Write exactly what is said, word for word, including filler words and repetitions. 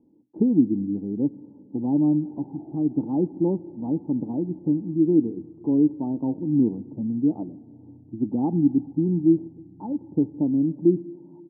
Königen die Rede, wobei man auf die Zahl drei schloss, weil von drei Geschenken die Rede ist. Gold, Weihrauch und Myrrhe kennen wir alle. Diese Gaben, die beziehen sich alttestamentlich